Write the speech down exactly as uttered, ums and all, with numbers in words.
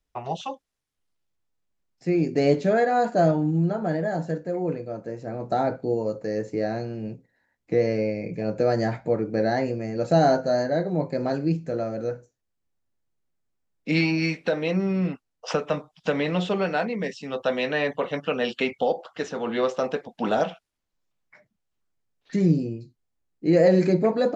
famoso. Sí, de hecho era hasta una manera de hacerte bullying cuando te decían otaku o te decían que, que no te bañabas por ver anime. O sea, hasta era como que mal visto, la verdad. Y también, o sea, tam- también no solo en anime, sino también, en, por ejemplo, en el K-pop, que se volvió bastante popular. Sí. Y el K-pop le